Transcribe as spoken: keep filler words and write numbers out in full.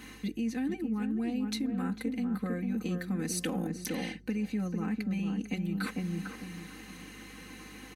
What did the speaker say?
It is only one way to market and grow your e-commerce store. But if you're like me and you